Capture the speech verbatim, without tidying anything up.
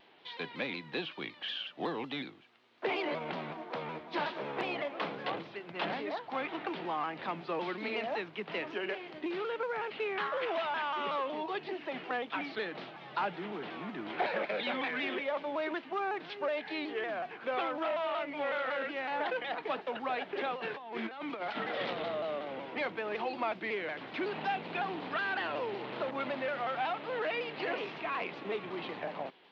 that made this week's World News. Beat it. Just beat it. I'm sitting there, and this great-looking blonde comes over to me yeah. and says, get this, do you live around here? Wow. What'd you say, Frankie? I said, I do what you do. You really have a way with words, Frankie. Yeah. The, the wrong word. Yeah. But the right telephone number. Oh. Here, Billy, hold my beer. To the Dorado. The women there are outrageous. Hey, guys, maybe we should head home.